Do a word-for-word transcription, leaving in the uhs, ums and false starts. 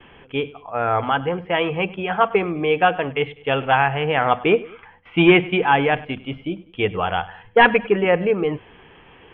के माध्यम से आई हैं कि यहाँ पे मेगा कंटेस्ट चल रहा है यहाँ पे C S C I R C T C के द्वारा। यहाँ पे क्लियरली मेंशन